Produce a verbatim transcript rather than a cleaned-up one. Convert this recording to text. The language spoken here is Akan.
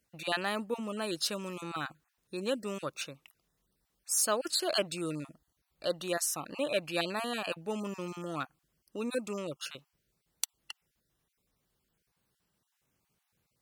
Duanan bɔ mu na yɛkyɛ mu nnwom a yɛnyɛ du nwɔtwe. Sɛ wokyɛ aduonu, aduasa ne aduanan a ɛbɔ mu nnwom mu a wonyɛ du nwɔtwe.